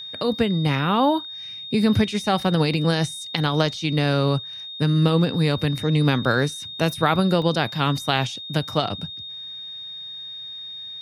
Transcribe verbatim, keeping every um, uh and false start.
Open now. You can put yourself on the waiting list, and I'll let you know the moment we open for new members. That's robingoble.com slash the club.